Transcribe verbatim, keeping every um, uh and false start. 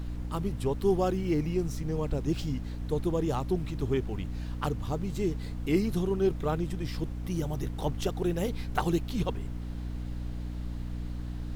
আমি যতবারই "এলিয়েন" সিনেমাটা দেখি ততবারই আতঙ্কিত হয়ে পড়ি আর ভাবি যে এই ধরনের প্রাণী যদি সত্যিই আমাদের কব্জা করে নেয় তাহলে কী হবে।